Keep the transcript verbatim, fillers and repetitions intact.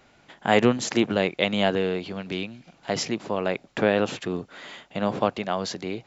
I don't sleep like any other human being. I sleep for like twelve to you know fourteen hours a day.